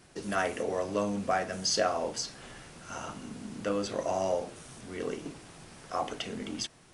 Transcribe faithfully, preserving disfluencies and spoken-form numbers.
at night or alone by themselves. Um, those are all really opportunities.